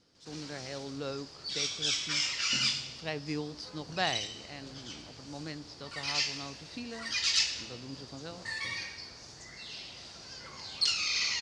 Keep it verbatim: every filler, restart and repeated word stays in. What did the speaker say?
Stonden er heel leuk, decoratief, vrij wild nog bij. En op het moment dat de hazelnoten vielen, dat doen ze vanzelf,